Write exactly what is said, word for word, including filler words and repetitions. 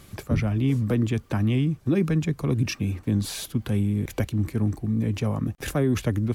wytwarzali, będzie taniej, no i będzie ekologiczniej, więc tutaj w takim kierunku działamy. Trwają już tak